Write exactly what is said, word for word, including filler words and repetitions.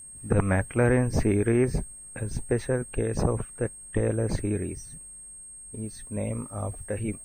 The Maclaurin series, a special case of the Taylor series, is named after him.